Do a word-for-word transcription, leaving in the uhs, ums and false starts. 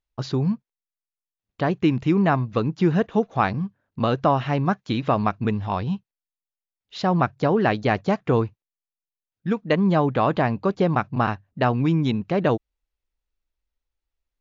xuống. Trái tim Thiếu Nam vẫn chưa hết hốt hoảng, mở to hai mắt chỉ vào mặt mình hỏi. Sao mặt cháu lại già chát rồi? Lúc đánh nhau rõ ràng có che mặt mà, Đào Nguyên nhìn cái đầu